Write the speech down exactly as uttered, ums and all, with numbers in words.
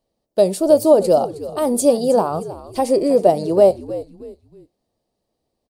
本书的作者岸见一郎，他是日本一位